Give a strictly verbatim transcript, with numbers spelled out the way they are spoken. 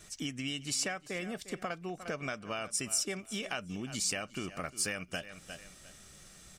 и две десятых нефтепродуктов на двадцать семь и одну десятую процента.